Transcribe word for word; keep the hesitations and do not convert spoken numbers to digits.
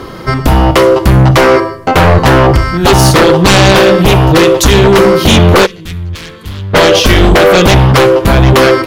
This old man, he played too. He played knick-knack, shoe with a knick-knack, paddywhack.